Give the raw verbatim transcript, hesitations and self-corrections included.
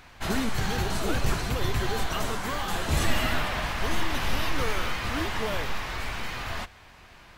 Three minutes left to play for this on the drive. In-hanger. Replay.